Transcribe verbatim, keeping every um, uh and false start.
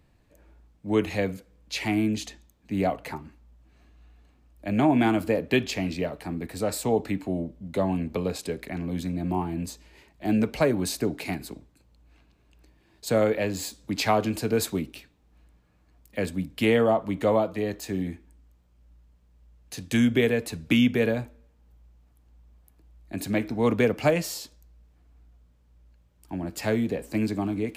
would have changed the outcome. And no amount of that did change the outcome, because I saw people going ballistic and losing their minds, and the play was still cancelled. So as we charge into this week, as we gear up, we go out there to, to do better, to be better, and to make the world a better place, I want to tell you that things are going to get